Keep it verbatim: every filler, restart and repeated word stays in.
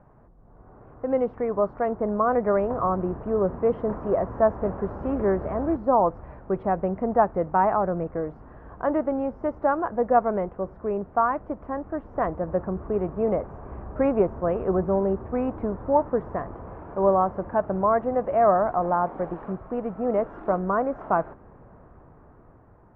The ministry will strengthen monitoring on the fuel efficiency assessment procedures and results which have been conducted by automakers. Under the new system, the government will screen five to ten percent of the completed units. Previously, it was only three to four percent. It will also cut the margin of error allowed for the completed units from minus five percent.